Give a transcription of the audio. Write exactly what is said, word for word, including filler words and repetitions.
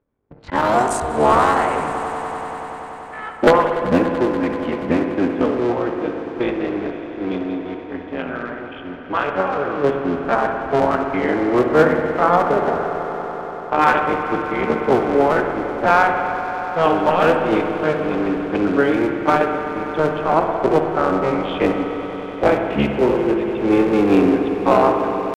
Tell us why. Well, this is a this is a war that's been in this community for generations. My daughter was in fact born here, and we're very proud of her. Uh, it's a beautiful ward. In fact, a lot of the equipment has been raised by the Research Hospital Foundation by people in this community in this province.